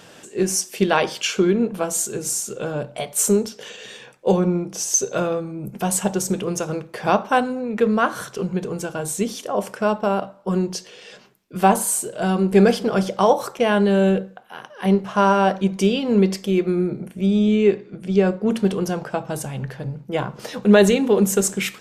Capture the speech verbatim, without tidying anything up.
ist vielleicht schön, was ist äh, ätzend und ähm, was hat es mit unseren Körpern gemacht und mit unserer Sicht auf Körper und was, ähm, wir möchten euch auch gerne ein paar Ideen mitgeben, wie wir gut mit unserem Körper sein können. Ja, und mal sehen, wo uns das Gespräch